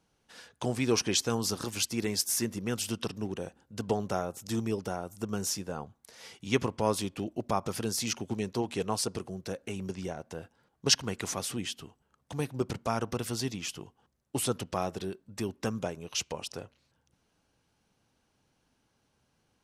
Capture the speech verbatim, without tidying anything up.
Convida os cristãos a revestirem-se de sentimentos de ternura, de bondade, de humildade, de mansidão. E a propósito, o Papa Francisco comentou que a nossa pergunta é imediata. Mas como é que eu faço isto? Como é que me preparo para fazer isto? O Santo Padre deu também a resposta.